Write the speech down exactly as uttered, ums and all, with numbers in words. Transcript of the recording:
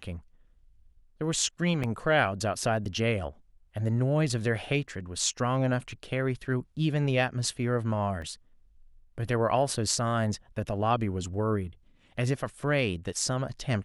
talking. There were screaming crowds outside the jail, and the noise of their hatred was strong enough to carry through even the atmosphere of Mars. But there were also signs that the lobby was worried, as if afraid that some attempt